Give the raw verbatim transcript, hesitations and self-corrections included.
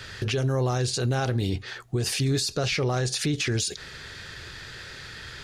A generalized anatomy with few specialized features.